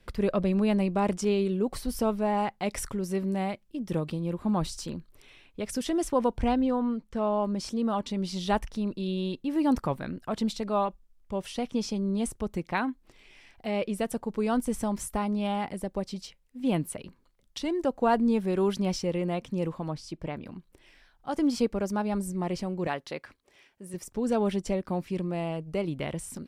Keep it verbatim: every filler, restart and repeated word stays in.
który obejmuje najbardziej luksusowe, ekskluzywne i drogie nieruchomości. Jak słyszymy słowo premium, to myślimy o czymś rzadkim i, i wyjątkowym, o czymś, czego powszechnie się nie spotyka e, i za co kupujący są w stanie zapłacić więcej. Czym dokładnie wyróżnia się rynek nieruchomości premium? O tym dzisiaj porozmawiam z Marysią Góralczyk, z współzałożycielką firmy The Leaders,